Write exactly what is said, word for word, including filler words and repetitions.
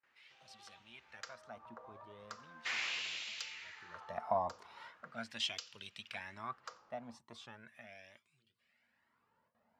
az üzemét, tehát azt látjuk, hogy nincs vetülete a gazdaságpolitikának. Természetesen